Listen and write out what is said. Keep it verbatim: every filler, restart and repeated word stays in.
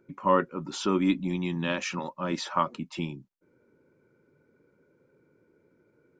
part of the Soviet Union national ice hockey team.